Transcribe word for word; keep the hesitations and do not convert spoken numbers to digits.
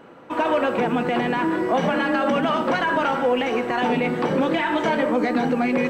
kabolo ke montenena o fana kabolo para para bole itarawele mo ke amusa de foke ka tuma ini